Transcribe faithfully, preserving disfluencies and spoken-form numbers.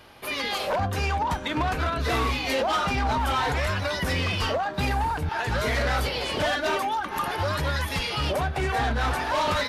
What do you want? Democracy. What do you want? What do you want? Get up, stand up. What do you want? What do you want?